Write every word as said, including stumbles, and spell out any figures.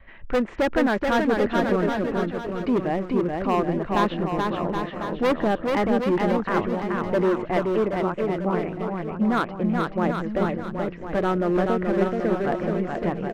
Prince Stepan Artadyevich, Diva, he was called in the fashionable world, woke up at his usual hour, that is, at eight o'clock in the morning, not in his wife's bed, but on the leather-covered sofa in his study.